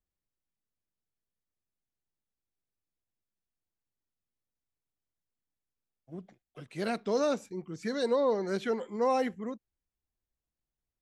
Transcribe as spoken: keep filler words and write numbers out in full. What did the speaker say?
Ut- Cualquiera, todas, inclusive, no, de hecho, no, no hay fruta.